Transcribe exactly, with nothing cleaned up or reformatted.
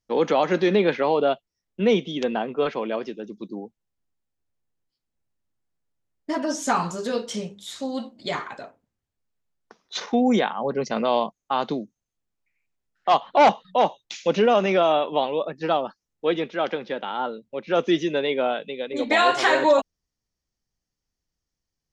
我主要是对那个时候的内地的男歌手了解的就不多。他的嗓子就挺粗哑的。粗雅，我只想到阿杜。哦哦哦，我知道那个网络，知道了，我已经知道正确答案了。我知道最近的那个那个那个你不要太过